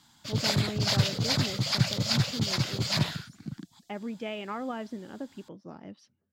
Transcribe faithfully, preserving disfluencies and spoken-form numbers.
multi-million dollar business, but that we can make impact every day in our lives and in other people's lives.